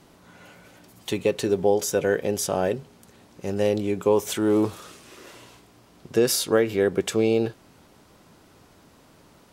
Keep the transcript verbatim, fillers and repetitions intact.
to get to the bolts that are inside, and then you go through this right here between